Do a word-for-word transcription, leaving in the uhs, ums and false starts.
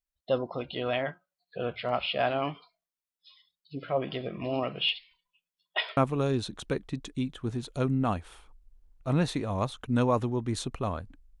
double click your layer, go to drop shadow. You can probably give it more of a sh Traveller is expected to eat with his own knife. Unless he asks, no other will be supplied.